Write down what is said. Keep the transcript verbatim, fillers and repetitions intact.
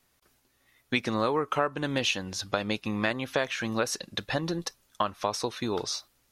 We can lower carbon emissions by making manufacturing less dependent on fossil fuels.